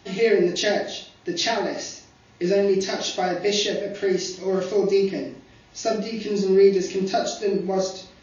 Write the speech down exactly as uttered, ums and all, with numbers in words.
Here in the church, the chalice is only touched by a bishop, a priest, or a full deacon. Subdeacons and readers can touch them whilst